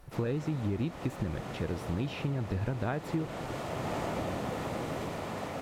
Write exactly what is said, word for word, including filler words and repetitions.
Флезі є рідкісними через знищення, деградацію